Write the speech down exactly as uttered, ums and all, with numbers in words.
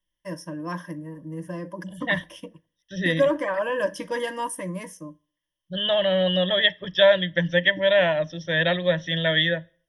medio salvaje en, en esa época, porque yo Sí. creo que ahora los chicos ya no hacen eso. No, no, no, no lo había escuchado ni pensé que fuera a suceder algo así en la vida.